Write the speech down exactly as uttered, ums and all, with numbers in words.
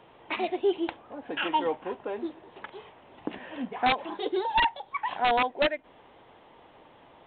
That's a good girl pooping. Oh, oh what a...